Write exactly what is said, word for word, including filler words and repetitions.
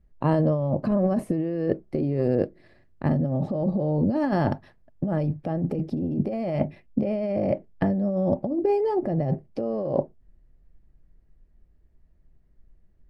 あの緩和するっていうあの方法が、まあ、一般的で、で、あの欧米なんかだと、